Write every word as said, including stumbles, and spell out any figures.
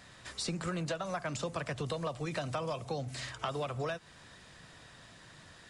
Sincronitzaran la cançó perquè tothom la pugui cantar al balcó. Eduard Bolet